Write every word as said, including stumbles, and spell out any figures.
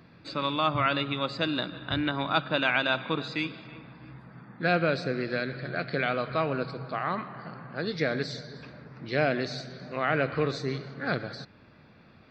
صلى الله عليه وسلم أنه أكل على كرسي؟ لا بأس بذلك، الأكل على طاولة الطعام هذا جالس جالس وعلى كرسي لا بأس.